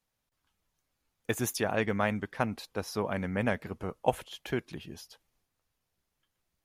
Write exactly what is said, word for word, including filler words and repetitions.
Es ist ja allgemein bekannt, dass so eine Männergrippe oft tödlich ist.